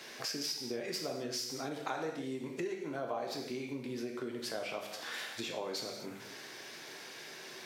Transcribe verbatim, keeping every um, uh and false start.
Marxisten, der Islamisten, eigentlich alle, die in irgendeiner Weise gegen diese Königsherrschaft sich äußerten.